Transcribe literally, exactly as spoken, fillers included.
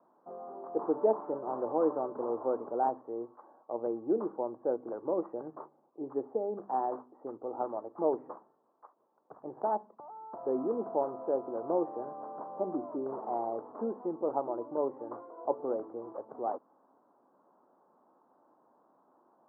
The projection on the horizontal or vertical axis of a uniform circular motion is the same as simple harmonic motion. In fact, the uniform circular motion can be seen as two simple harmonic motions operating at right.